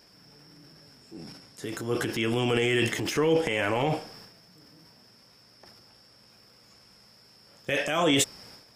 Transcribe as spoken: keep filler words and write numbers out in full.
Take a look at the illuminated control panel. Al, you